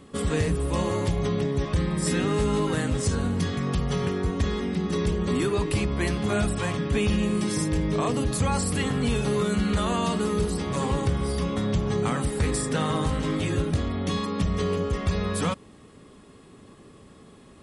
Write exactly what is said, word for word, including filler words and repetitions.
Faithful to enter, you will keep in perfect peace all who trust in you, and all whose thoughts are fixed on you.